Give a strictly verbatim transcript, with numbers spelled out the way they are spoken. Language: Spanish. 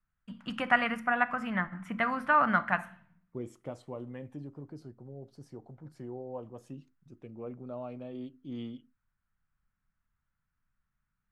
¿Y, y qué tal eres para la cocina? ¿Si te gusta o no, casi? Pues casualmente yo creo que soy como obsesivo compulsivo o algo así. Yo tengo alguna vaina ahí y